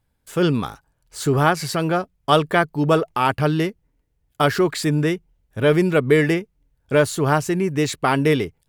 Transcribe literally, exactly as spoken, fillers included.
फिल्ममा सुभाषसँग अल्का कुबल आठल्ये, अशोक सिन्दे, रविन्द्र बेर्डे र सुहासिनी देशपाण्डेले